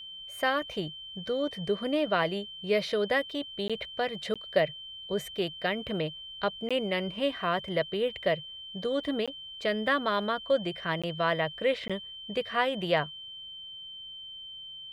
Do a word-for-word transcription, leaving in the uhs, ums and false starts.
साथ ही, दूध दुहने वाली, यशोदा की पीठ पर झुककर, उसके कंठ में, अपने नन्हे हाथ लपेटकर, दूध में, चंदामामा को दिखाने वाला कृष्ण, दिखाई दिया।